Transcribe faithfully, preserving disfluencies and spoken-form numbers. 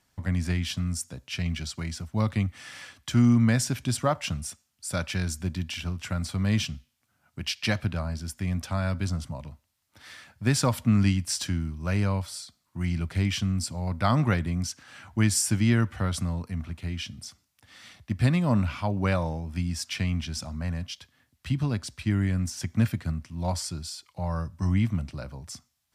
organizations that changes ways of working, to massive disruptions, such as the digital transformation, which jeopardizes the entire business model. This often leads to layoffs, relocations, or downgradings with severe personal implications. Depending on how well these changes are managed, people experience significant losses or bereavement levels.